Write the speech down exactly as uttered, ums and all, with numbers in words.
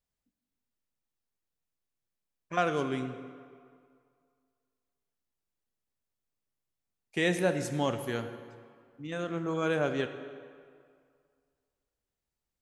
Cargolin, ¿qué es la dismorfia? Miedo a los lugares abiertos.